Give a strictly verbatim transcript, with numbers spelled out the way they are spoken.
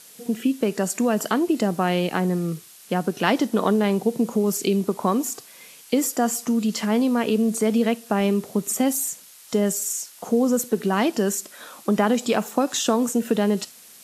Ein Feedback, das du als Anbieter bei einem ja, begleiteten Online-Gruppenkurs eben bekommst, ist, dass du die Teilnehmer eben sehr direkt beim Prozess des Kurses begleitest und dadurch die Erfolgschancen für deine